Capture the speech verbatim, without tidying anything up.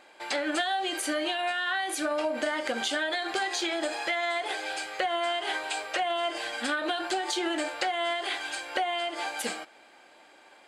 And love you till your eyes roll back. I'm trying to put you to bed, bed, bed. I'ma put you to bed, bed, to